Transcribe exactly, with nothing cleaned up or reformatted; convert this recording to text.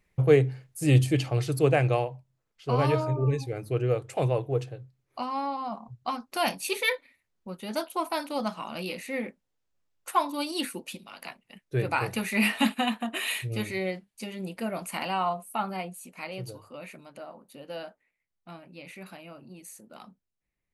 会自己去尝试做蛋糕。是的，我感觉很我很喜哦欢做这个创造过程。哦哦，对，其实我觉得做饭做得好了也是创作艺术品嘛，感觉对吧？对对，就是就嗯，是就是你各种材料放在一起排列组是的，合什么的，我觉得嗯也是很有意思的。